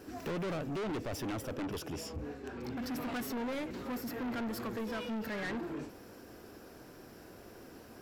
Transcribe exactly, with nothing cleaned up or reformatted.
Teodora, de unde e pasiunea asta pentru scris? Această pasiune pot să spun că am descoperit-o acum trei ani.